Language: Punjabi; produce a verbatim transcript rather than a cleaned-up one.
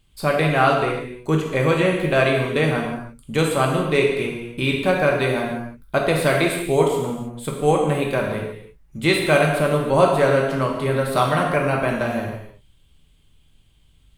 ਸਾਡੇ ਨਾਲ ਦੇ ਕੁਝ ਇਹੋ ਜਿਹੇ ਖਿਡਾਰੀ ਹੁੰਦੇ ਹਨ ਜੋ ਸਾਨੂੰ ਦੇਖ ਕੇ ਈਰਖਾ ਕਰਦੇ ਹਨ ਅਤੇ ਸਾਡੀ ਸਪੋਰਟਸ ਨੂੰ ਸਪੋਰਟ ਨਹੀਂ ਕਰਦੇ, ਜਿਸ ਕਾਰਨ ਸਾਨੂੰ ਬਹੁਤ ਜ਼ਿਆਦਾ ਚੁਣੌਤੀਆਂ ਦਾ ਸਾਹਮਣਾ ਕਰਨਾ ਪੈਂਦਾ ਹੈ।